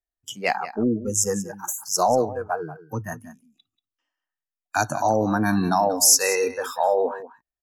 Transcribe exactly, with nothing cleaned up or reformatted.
که یعقوب ذل افضال و القدد قد آمن الناس بخواه